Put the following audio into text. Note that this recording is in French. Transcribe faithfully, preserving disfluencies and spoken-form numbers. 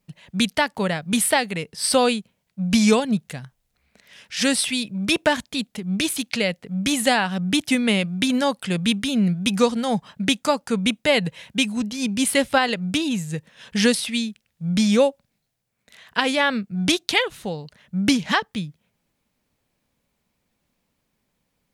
bitácora, bisagre, soy biónica. Je suis bipartite, bicyclette, bizarre, bitumé, binocle, bibine, bigorneau, bicoque, bipède, bigoudi, bicéphale, bise. Je suis bio. I am be careful, be happy.